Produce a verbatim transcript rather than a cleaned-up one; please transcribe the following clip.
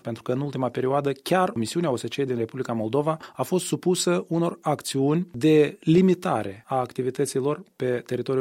pentru că în ultima perioadă chiar misiunea O S C E din Republica Moldova a fost supusă unor acțiuni de limitare a activităților pe teritoriul